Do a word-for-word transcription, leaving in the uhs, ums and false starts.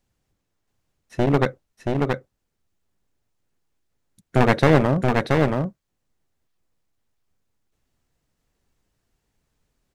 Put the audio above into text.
Sí, lo que, sí, lo que, lo cachai, ¿o ¿no? Lo cachai, ¿o ¿no?